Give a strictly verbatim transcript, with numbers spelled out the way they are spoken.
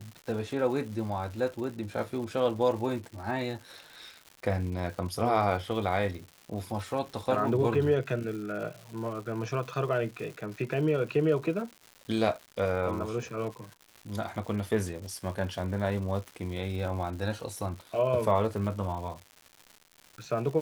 تباشيره ودي معادلات ودي مش عارف ايه، ومشغل باوربوينت معايا. كان كان اه بصراحه شغل عالي. وفي مشروع كان التخرج عندكم برضو. كيمياء؟ كان ال- الم- كان مشروع التخرج عن الك- كان في كيمياء كيمياء وكده، لا آه ولا مش... ملوش علاقة؟ لا احنا كنا فيزياء بس، ما كانش عندنا اي مواد كيميائيه، وما عندناش اصلا اه تفاعلات الماده مع بعض. بس عندكم